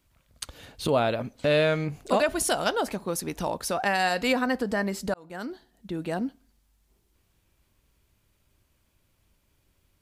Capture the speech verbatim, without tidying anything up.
Så är det. Um, och ja. regissören då kanske också vi tar också. Uh, det är, han heter Dennis Dugan. Dugan.